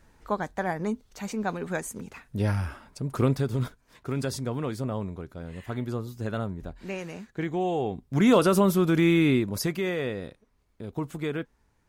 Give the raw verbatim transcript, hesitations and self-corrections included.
것 같다라는 자신감을 보였습니다. 이야, 참 그런 태도는 그런 자신감은 어디서 나오는 걸까요? 박인비 선수 대단합니다. 네네. 그리고 우리 여자 선수들이 뭐 세계 골프계를